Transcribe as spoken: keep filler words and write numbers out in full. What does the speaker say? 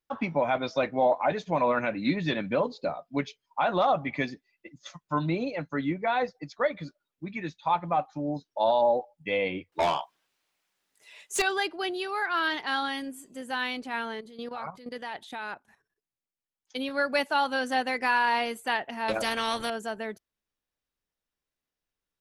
people have this like, well, I just want to learn how to use it and build stuff, which I love because for me and for you guys, it's great because we can just talk about tools all day long. So like when you were on Ellen's Design Challenge and you walked into that shop and you were with all those other guys that have yeah. done all those other